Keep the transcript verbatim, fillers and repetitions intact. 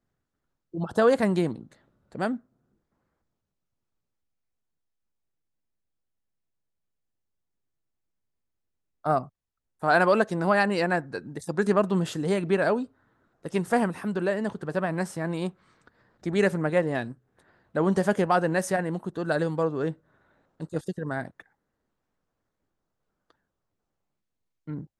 ومحتوى كان جيمنج. تمام. اه. فانا بقول لك ان هو يعني انا د- دي خبرتي برضو مش اللي هي كبيره قوي، لكن فاهم الحمد لله، لان انا كنت بتابع الناس يعني ايه كبيره في المجال يعني. لو انت فاكر بعض الناس يعني ممكن تقول لي عليهم برضو ايه، انت افتكر معاك.